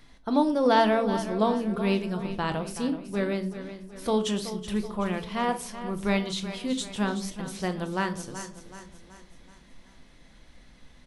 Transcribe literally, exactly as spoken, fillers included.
Among the latter was a long engraving of a battle scene, wherein soldiers in three-cornered hats were brandishing huge drums and slender lances.